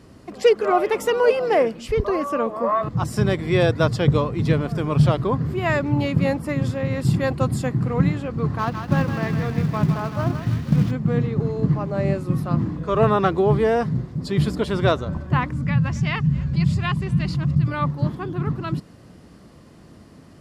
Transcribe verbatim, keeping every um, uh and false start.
Jak Czej Królowie, tak samo i my. Świętuję co roku. A synek wie, dlaczego idziemy w tym orszaku? Wie mniej więcej, że jest święto Trzech Króli, że był Kacper, Megion i Baltazar, którzy byli u Pana Jezusa. Korona na głowie, czyli wszystko się zgadza? Tak, zgadza się. Pierwszy raz jesteśmy w tym roku. W tamtym roku nam się